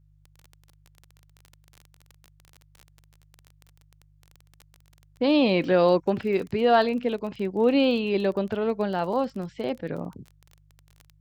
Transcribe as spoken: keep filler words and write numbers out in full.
Sí, lo confi- pido a alguien que lo configure y lo controlo con la voz, no sé, pero...